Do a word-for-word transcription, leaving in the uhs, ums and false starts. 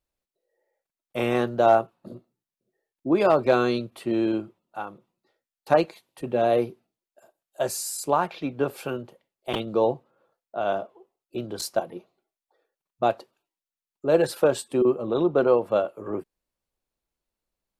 And uh, we are going to um, take today a slightly different angle uh, in the study. But let us first do a little bit of a review.